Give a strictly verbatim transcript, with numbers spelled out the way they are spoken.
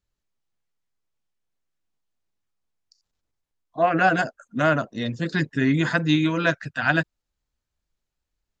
اه لا لا لا لا، يعني فكره يجي حد يجي يقول لك تعالى.